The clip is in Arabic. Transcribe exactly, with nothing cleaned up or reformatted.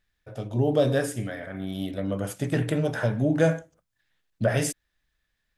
تجربة دسمة، يعني لما بفتكر كلمة حجوجة بحس